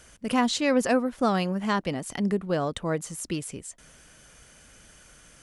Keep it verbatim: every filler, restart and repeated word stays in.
The cashier was overflowing with happiness and goodwill towards his species.